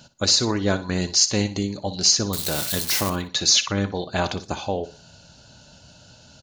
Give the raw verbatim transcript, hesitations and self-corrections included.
I saw a young man standing on the cylinder and trying to scramble out of the hole.